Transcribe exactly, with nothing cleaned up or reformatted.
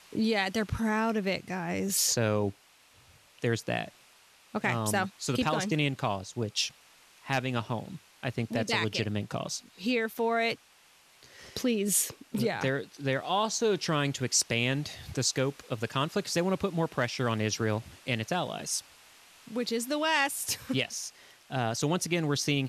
Yeah, they're proud of it, guys. So there's that. Okay, um, so So the Palestinian going. cause, which having a home, I think that's a legitimate it. cause. Here for it. Please. Yeah. They're they're also trying to expand the scope of the conflict because they want to put more pressure on Israel and its allies. Which is the West. Yes. Uh, so once again, we're seeing